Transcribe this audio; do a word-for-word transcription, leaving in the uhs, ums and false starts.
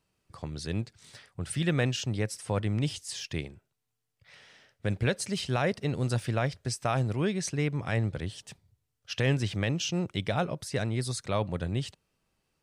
gekommen sind und viele Menschen jetzt vor dem Nichts stehen. Wenn plötzlich Leid in unser vielleicht bis dahin ruhiges Leben einbricht, stellen sich Menschen, egal ob sie an Jesus glauben oder nicht,